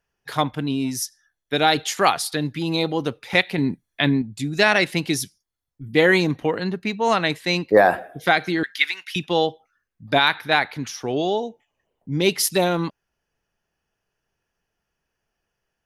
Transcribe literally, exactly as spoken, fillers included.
companies that I trust, and being able to pick and, and do that, I think is very important to people. And I think yeah. the fact that you're giving people back that control makes them